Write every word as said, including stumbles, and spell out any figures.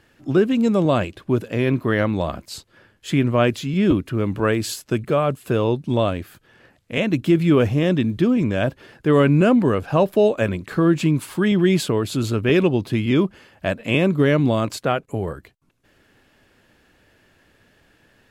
Living in the Light with Anne Graham Lotz. She invites you to embrace the God-filled life. And to give you a hand in doing that, there are a number of helpful and encouraging free resources available to you at anne graham lotz dot org.